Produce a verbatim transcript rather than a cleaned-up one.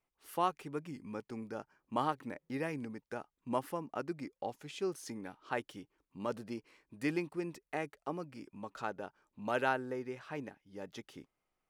ꯐꯥꯈꯤꯕꯒꯤ ꯃꯇꯨꯡꯗ ꯃꯍꯥꯛꯅ ꯏꯔꯥꯏ ꯅꯨꯃꯤꯠꯇ ꯃꯐꯝ ꯑꯗꯨꯒꯤ ꯑꯣꯐꯤꯁꯤꯌꯦꯜꯁꯤꯡꯅ ꯍꯥꯏꯈꯤ ꯃꯗꯨꯗꯤ ꯗꯤꯂꯤꯟꯀ꯭ꯋꯦꯟꯠ ꯑꯦꯛ ꯑꯃꯒꯤ ꯃꯈꯥꯗ ꯃꯔꯥꯜ ꯂꯩꯔꯦ ꯍꯥꯏꯅ ꯌꯥꯖꯈꯤ꯫